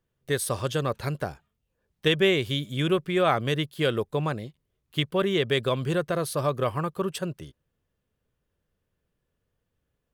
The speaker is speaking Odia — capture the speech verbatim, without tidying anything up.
ତେ ସହଜ ନ ଥାନ୍ତା, ତେବେ ଏହି ୟୁରୋପୀୟ ଆମେରିକୀୟ ଲୋକମାନେ କିପରି ଏବେ ଗମ୍ଭୀରତାର ସହ ଗ୍ରହଣ କରୁଛନ୍ତି?